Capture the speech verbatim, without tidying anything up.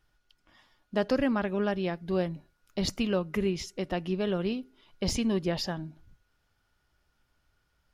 Datorren margolariak duen estilo gris eta gibel hori ezin dut jasan.